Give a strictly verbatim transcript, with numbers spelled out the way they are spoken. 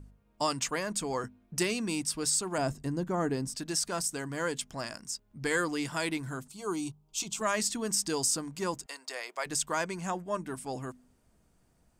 On Trantor, Day meets with Sareth in the gardens to discuss their marriage plans. Barely hiding her fury, she tries to instill some guilt in Day by describing how wonderful her